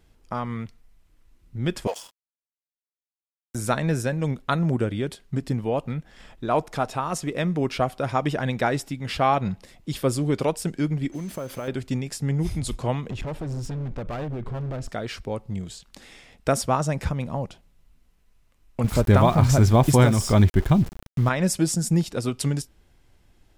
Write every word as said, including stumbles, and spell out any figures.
am Mittwoch seine Sendung anmoderiert mit den Worten: Laut Katars W M-Botschafter habe ich einen geistigen Schaden. Ich versuche trotzdem irgendwie unfallfrei durch die nächsten Minuten zu kommen. Ich hoffe, Sie sind mit dabei. Willkommen bei Sky Sport News. Das war sein Coming-out. Und verdammt, Der war, ach, das war vorher noch gar nicht bekannt. Meines Wissens nicht. Also zumindest